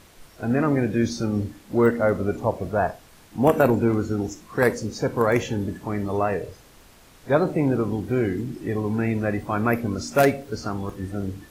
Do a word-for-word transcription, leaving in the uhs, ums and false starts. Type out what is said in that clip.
And then I'm going to do some work over the top of that. And what that'll do is it'll create some separation between the layers. The other thing that it'll do, it'll mean that if I make a mistake for some reason,